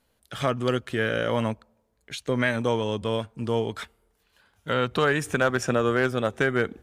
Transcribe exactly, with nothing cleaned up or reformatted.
hard work je ono što mene dovelo do, do ovoga. E, to je istina, ja bi se nadovezao na tebe.